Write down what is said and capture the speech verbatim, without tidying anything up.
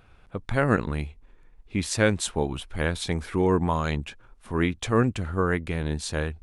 Apparently, he sensed what was passing through her mind, for he turned to her again and said,